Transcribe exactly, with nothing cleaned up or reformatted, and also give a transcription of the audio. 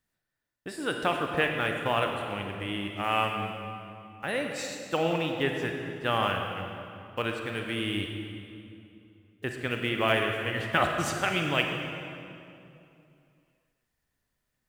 This is a tougher pick than I thought it was going to be. Um, I think Stoney gets it done, but it's going to be it's going to be by their fingernails. I mean, like